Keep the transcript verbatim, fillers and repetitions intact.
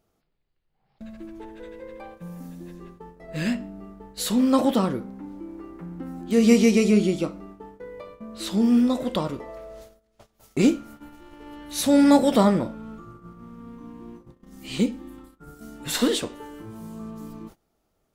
え、そんなことある？いやいやいやいやいやいやいや、そんなことある？え？そんなことあんの？え？嘘でしょ？